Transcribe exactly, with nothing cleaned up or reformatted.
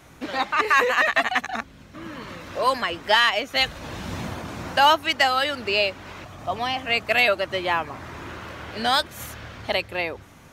Oh my God, ese toffee te doy un diez. ¿Cómo es? Recreo que te llama. Knox Recreo.